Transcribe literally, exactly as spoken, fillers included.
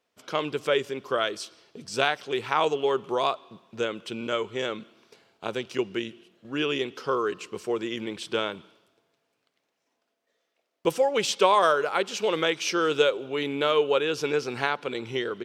come to faith in Christ, exactly how the Lord brought them to know him, I think you'll be really encouraged before the evening's done. Before we start, I just want to make sure that we know what is and isn't happening here.